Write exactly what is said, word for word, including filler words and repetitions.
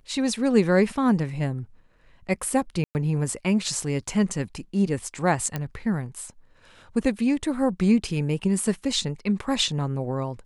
She was really very fond of him, excepting when he was anxiously attentive to Edith's dress and appearance, with a view to her beauty making a sufficient impression on the world.